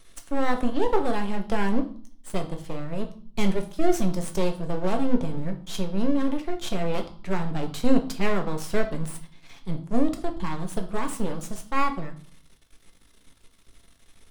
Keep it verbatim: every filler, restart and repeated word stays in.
"Throughout the evil that I have done," said the fairy, and refusing to stay for the wedding dinner, she remounted her chariot, drawn by two terrible serpents, and flew to the palace of Graciosa's father.